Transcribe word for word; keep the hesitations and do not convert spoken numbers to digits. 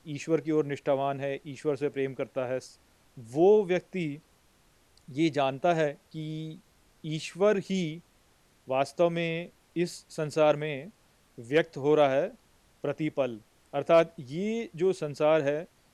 ईश्वर की ओर निष्ठावान है, ईश्वर से प्रेम करता है, वो व्यक्ति ये जानता है कि ईश्वर ही वास्तव में इस संसार में व्यक्त हो रहा है प्रतिपल। अर्थात ये जो संसार है